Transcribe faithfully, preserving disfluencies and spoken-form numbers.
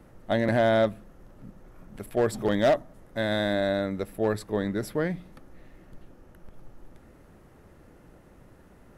I'm going to have the force going up and the force going this way.